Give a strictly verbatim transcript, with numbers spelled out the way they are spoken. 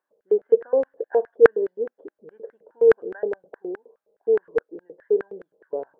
Les séquences archéologiques d'Étricourt-Manancourt couvrent une très longue histoire.